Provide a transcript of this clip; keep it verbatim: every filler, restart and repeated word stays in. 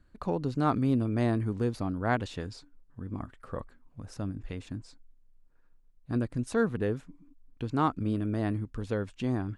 Nicole does not mean a man who lives on radishes, remarked Crook with some impatience. And a conservative does not mean a man who preserves jam.